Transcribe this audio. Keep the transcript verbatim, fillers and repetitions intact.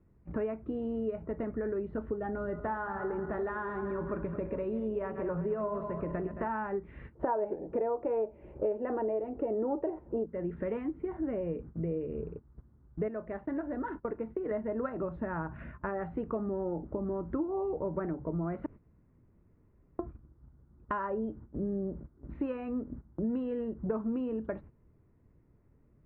Estoy aquí, este templo lo hizo fulano de tal, en tal año, porque se creía que los dioses, que tal y tal, ¿sabes? Creo que es la manera en que nutres y te diferencias de, de, de lo que hacen los demás, porque sí, desde luego, o sea, así como, como tú, o bueno, como esa, hay cien, mil, dos mil personas